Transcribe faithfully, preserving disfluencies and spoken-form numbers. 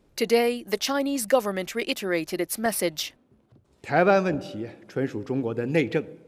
Today, the Chinese government reiterated its message. 台湾问题纯属中国的内政。